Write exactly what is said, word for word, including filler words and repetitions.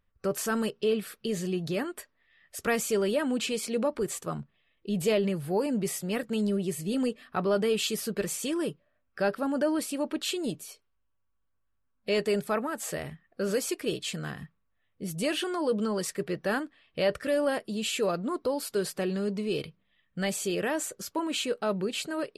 Тот самый эльф из легенд? Спросила я, мучаясь любопытством. Идеальный воин, бессмертный, неуязвимый, обладающий суперсилой? Как вам удалось его подчинить? Эта информация засекречена. Сдержанно улыбнулась капитан и открыла еще одну толстую стальную дверь, на сей раз с помощью обычного